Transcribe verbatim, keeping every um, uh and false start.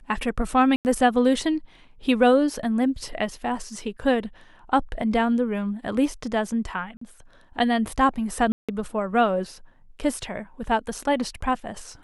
After performing this evolution, he rose and limped as fast as he could up and down the room at least a dozen times, and then stopping suddenly before Rose, kissed her without the slightest preface,